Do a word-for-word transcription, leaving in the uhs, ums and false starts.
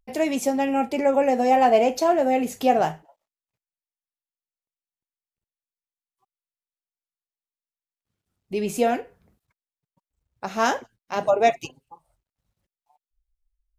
Metro División del Norte y luego le doy a la derecha o le doy a la izquierda. División. Ajá. Ah, por vértigo.